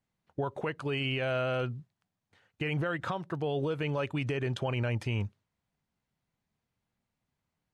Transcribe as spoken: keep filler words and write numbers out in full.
we're quickly uh, getting very comfortable living like we did in twenty nineteen.